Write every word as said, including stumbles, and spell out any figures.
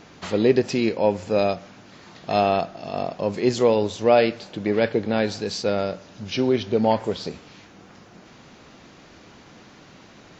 validity of uh, uh, uh, of Israel's right to be recognized as a Jewish democracy.